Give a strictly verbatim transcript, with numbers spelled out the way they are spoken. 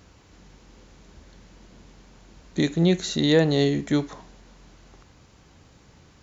пикник сияние ютуб